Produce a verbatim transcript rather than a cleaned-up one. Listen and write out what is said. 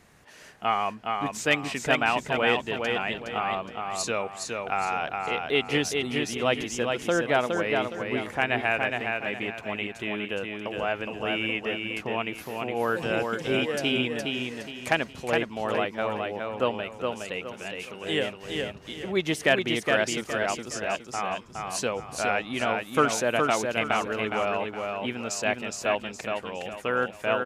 Um, um, this thing should come out the way it did tonight. Um, um, so, so uh, it, it just, it just, like you said, the third got away. We kind of had, I think, maybe a twenty-two to eleven lead and twenty-four to eighteen. Kind of played more like, oh, like they'll make the mistake eventually. Yeah, yeah. We just got to be aggressive throughout the set. Um, so, uh, you know, first set I thought we came out really well. Even the second felt in control. Third felt